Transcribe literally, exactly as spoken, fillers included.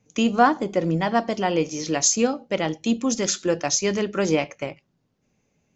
directiva determinada per la legislació per al tipus d'explotació del projecte.